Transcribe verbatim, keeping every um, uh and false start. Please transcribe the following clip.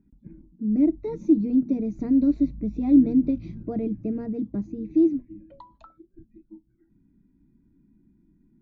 Berta siguió interesándose especialmente por el tema del pacifismo.